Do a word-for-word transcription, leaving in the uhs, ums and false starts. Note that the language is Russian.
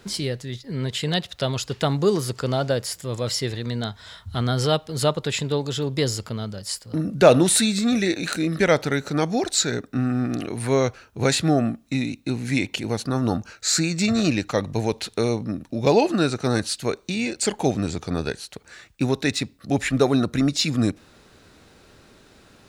начинать, потому что там было законодательство во все времена, а на Запад, Запад очень долго жил без законодательства. Да, ну соединили их императоры-иконоборцы в восьмом веке в основном, соединили как бы вот уголовное законодательство и церковное законодательство. И вот эти, в общем, довольно примитивные